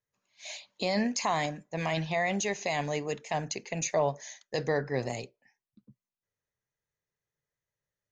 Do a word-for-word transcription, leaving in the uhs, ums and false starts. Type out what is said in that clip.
In time, the Meinheringer family would come to control the Burgreviate.